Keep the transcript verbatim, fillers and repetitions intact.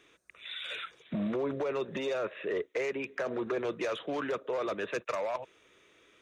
Muy buenos días, eh, Erika, muy buenos días, Julio, a toda la mesa de trabajo.